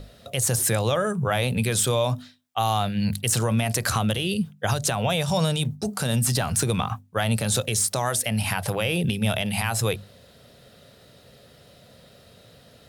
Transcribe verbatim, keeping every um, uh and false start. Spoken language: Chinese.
it's a thriller, right? 你可以说Um, it's a romantic comedy. 然后讲完以后呢，你不可能只讲这个嘛 right? 你可能说 It stars Anne Hathaway. 里面有 Anne Hathaway.